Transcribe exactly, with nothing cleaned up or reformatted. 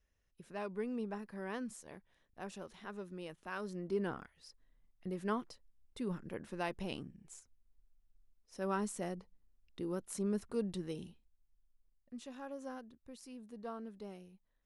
If thou bring me back her answer, thou shalt have of me a thousand dinars, and if not, two hundred for thy pains. So I said, Do what seemeth good to thee. And Shahrazad perceived the dawn of day,